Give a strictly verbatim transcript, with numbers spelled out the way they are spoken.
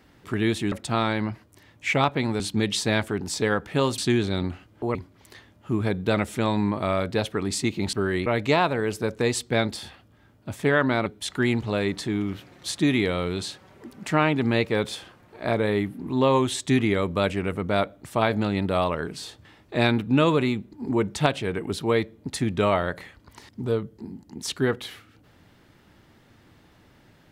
Producers of time shopping this Midge Sanford and Sarah Pills Susan, who had done a film, uh, Desperately Seeking Spree. What I gather is that they spent a fair amount of screenplay to studios trying to make it at a low studio budget of about five million dollars. And nobody would touch it. It was way too dark. The script